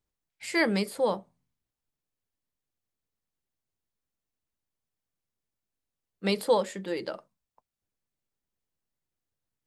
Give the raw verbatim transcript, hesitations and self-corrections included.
是没错，没错，是对的。